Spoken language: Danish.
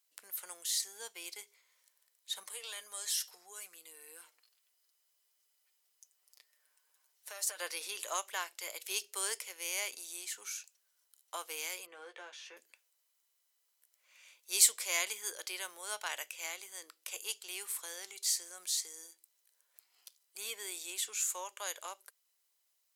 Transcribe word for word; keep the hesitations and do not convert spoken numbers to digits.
for nogle sider ved det, som på en eller anden måde skuer i mine ører. Først er der det helt oplagte, at vi ikke både kan være i Jesus og være i noget, der er synd. Jesu kærlighed og det, der modarbejder kærligheden, kan ikke leve fredeligt side om side. Livet i Jesus fordrer et opgør